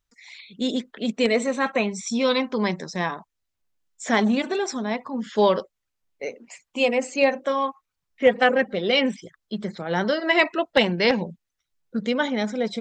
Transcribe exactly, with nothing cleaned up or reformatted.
y, y, y tienes esa tensión en tu mente, o sea, salir de la zona de confort eh, tiene cierto, cierta repelencia. Y te estoy hablando de un ejemplo pendejo. ¿Tú te imaginas el hecho